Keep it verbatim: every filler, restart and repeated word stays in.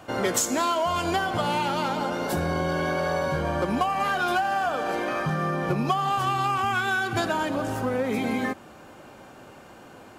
It's now or never. The more I love, the more that I'm afraid.